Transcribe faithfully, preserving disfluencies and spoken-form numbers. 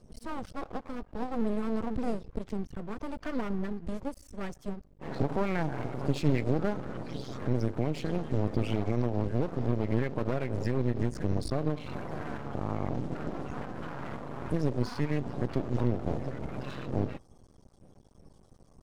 Все ушло около полумиллиона рублей, причем сработали командно, бизнес с властью. Буквально в течение года мы закончили, вот уже на Новый год, грубо говоря, подарок сделали детскому саду а, и запустили эту группу. Вот.